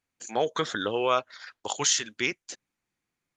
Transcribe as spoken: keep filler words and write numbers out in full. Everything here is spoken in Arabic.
في موقف اللي هو بخش البيت